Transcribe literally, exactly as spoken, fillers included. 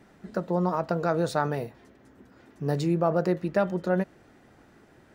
તત્વોનો આતંક આવ્યો સામે. નજીવી બાબતે પિતા પુત્રને